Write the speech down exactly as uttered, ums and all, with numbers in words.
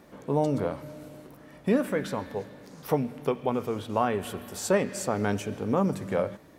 longer. Here, for example, from the, one of those lives of the saints I mentioned a moment ago,